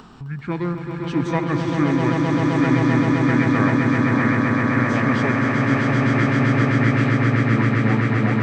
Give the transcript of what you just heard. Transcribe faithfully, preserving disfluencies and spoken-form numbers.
each other, so it's not necessarily like it's just like